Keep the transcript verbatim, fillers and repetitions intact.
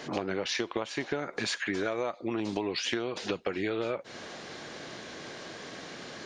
La negació clàssica és cridada una involució de període.